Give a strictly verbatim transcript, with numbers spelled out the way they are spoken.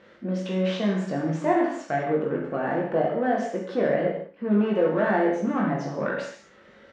Mister Shenstone is satisfied with the reply, but less the curate, who neither rides nor has a horse.